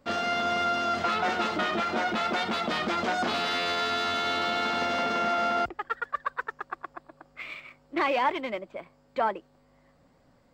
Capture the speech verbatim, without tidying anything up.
நான் யாருன்னு நினைச்சேன்? டாலி.